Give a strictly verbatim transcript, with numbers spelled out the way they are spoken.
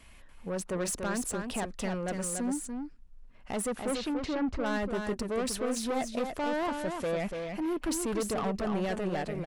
was the response of Captain Levison, as if wishing to imply that the divorce was yet a far-off affair, and he proceeded to open the other letter.